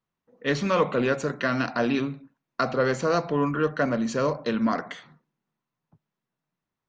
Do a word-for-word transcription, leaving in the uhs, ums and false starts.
Es una localidad cercana a Lille, atravesada por un río canalizado, el Marque.